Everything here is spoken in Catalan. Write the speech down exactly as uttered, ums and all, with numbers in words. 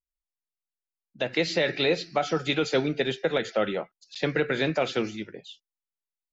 D'aquests cercles va sorgir el seu interès per la història, sempre present als seus llibres.